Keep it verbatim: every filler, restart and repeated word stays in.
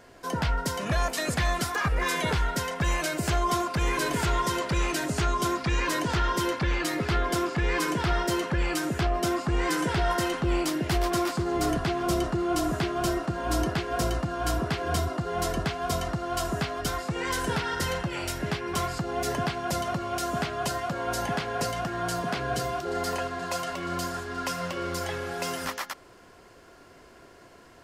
Nothing's gonna stop me. Feeling so, feeling so, feeling so, feeling so, feeling so, feeling so, feeling so, feeling so, feeling so,